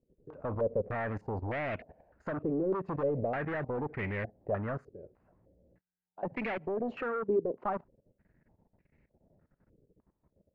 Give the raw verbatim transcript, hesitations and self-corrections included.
of what the provinces want, something noted today by the Alberta Premier, Danielle Smith. I think Alberta's share will be about five